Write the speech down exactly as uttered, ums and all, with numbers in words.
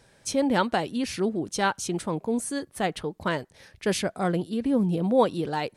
一千两百一十五家新创公司在筹款，这是二零一六年末以来